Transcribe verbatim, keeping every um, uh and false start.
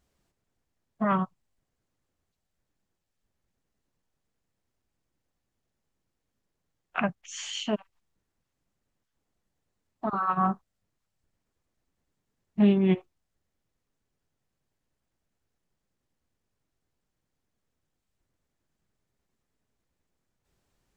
हाँ। अच्छा। हाँ। हम्म।